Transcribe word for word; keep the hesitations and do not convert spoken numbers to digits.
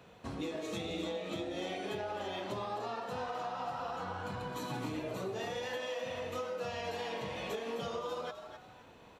Nie știe cine grea e boala ta, e putere, putere în lume.